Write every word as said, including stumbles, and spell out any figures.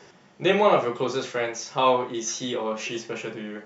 name one of your closest friends how is he or she special to you